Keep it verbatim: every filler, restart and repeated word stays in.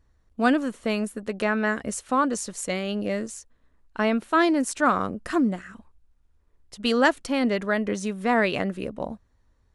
One of the things that the gamin is fondest of saying is, "I am fine and strong, come now." To be left-handed renders you very enviable.